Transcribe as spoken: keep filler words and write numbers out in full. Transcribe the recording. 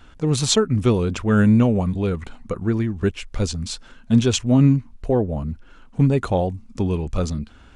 There was a certain village wherein no one lived but really rich peasants, and just one poor one, whom they called the Little Peasant.